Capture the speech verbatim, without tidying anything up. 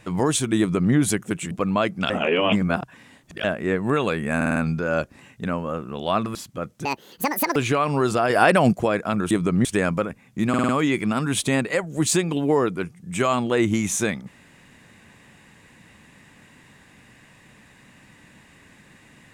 diversity of the music that you open mic night talking about. Yeah, yeah, really, and uh, you know a, a lot of this, but uh, some, some of the genres I, I don't quite understand the music, but you know, you know you can understand every single word that John Leahy sings.